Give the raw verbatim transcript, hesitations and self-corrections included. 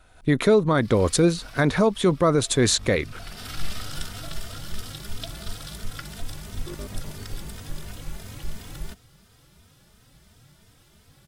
You killed my daughters and helped your brothers to escape.